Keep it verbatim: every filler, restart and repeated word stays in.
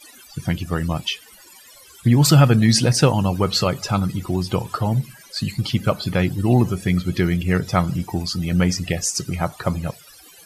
So thank you very much. We also have a newsletter on our website, talent equals dot com, so you can keep up to date with all of the things we're doing here at Talent Equals and the amazing guests that we have coming up.